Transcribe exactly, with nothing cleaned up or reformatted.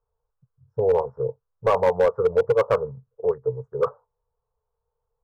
そうなんですよ。まあまあまあ、それ元が多分多いと思うんですけど。